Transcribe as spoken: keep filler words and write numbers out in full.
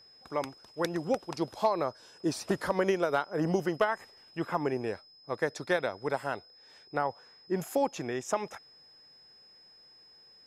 When you work with your partner, is he coming in like that and he moving back, you coming in here, okay, together with a hand. Now, unfortunately, sometimes